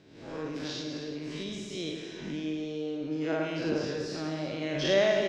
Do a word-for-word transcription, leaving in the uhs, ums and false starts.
di fascino degli infissi, di miglioramento della situazione energetica.